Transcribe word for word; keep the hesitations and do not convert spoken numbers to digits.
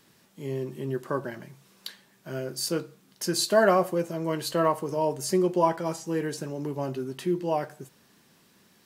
in, in your programming. Uh, so to start off with, I'm going to start off with all the single block oscillators, then we'll move on to the two block, the